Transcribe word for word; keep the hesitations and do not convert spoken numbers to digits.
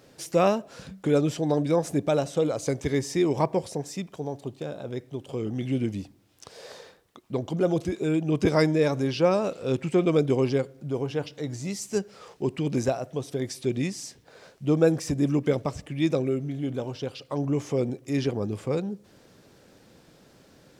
constat que la notion d'ambiance n'est pas la seule à s'intéresser aux rapports sensibles qu'on entretient avec notre milieu de vie. Donc, comme l'a noté Rainer déjà, euh, tout un domaine de recherche, de recherche existe autour des atmospheric studies, domaine qui s'est développé en particulier dans le milieu de la recherche anglophone et germanophone.